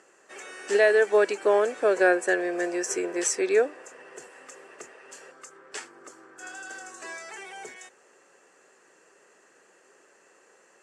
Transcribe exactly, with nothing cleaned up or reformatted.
leather bodycon for girls and women you see in this video.